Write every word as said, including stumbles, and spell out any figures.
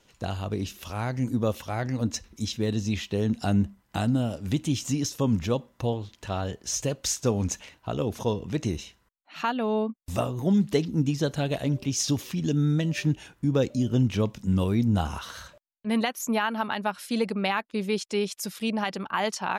Da habe ich Fragen über Fragen und ich werde sie stellen an Anna Wittig. Sie ist vom Jobportal Stepstones. Hallo, Frau Wittig. Hallo. Warum denken dieser Tage eigentlich so viele Menschen über ihren Job neu nach? In den letzten Jahren haben einfach viele gemerkt, wie wichtig Zufriedenheit im Alltag